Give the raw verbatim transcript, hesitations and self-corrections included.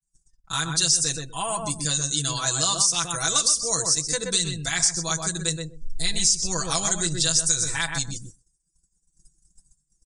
I'm just in awe because, you know, I love soccer. I love sports. It could have been basketball. It could have been any sport. I would have been just as happy.